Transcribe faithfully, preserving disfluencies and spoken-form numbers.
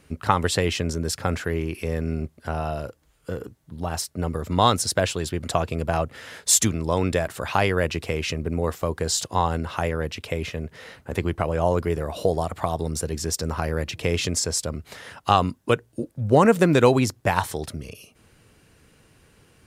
conversations in this country in uh, the last number of months, especially as we've been talking about student loan debt for higher education, been more focused on higher education. I think we probably all agree there are a whole lot of problems that exist in the higher education system. Um, but one of them that always baffled me